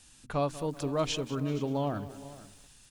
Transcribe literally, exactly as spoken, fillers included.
Kov felt the rush of renewed alarm.